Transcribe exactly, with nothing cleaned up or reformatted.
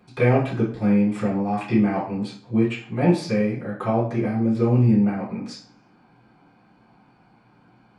down to the plain from lofty mountains, which men say are called the Amazonian Mountains.